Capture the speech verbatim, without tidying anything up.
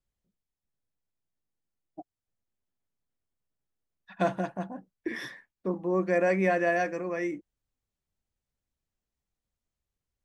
तो वो कह रहा कि आज आया करो भाई।